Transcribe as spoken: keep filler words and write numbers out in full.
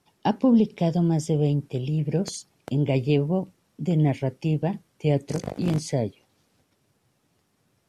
Ha publicado más de veinte libros en gallego de narrativa, teatro y ensayo.